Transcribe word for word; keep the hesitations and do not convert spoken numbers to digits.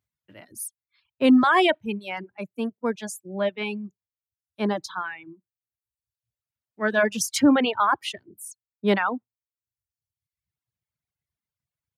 it is. In my opinion, I think we're just living in a time where there are just too many options, you know?